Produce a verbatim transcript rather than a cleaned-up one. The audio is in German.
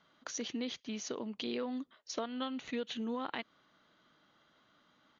sich nicht diese Umgehung, sondern führte nur ein